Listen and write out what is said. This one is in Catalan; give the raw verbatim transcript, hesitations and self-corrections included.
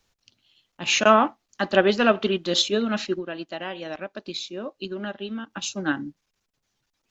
Això a través de la utilització d'una figura literària de repetició i d'una rima assonant.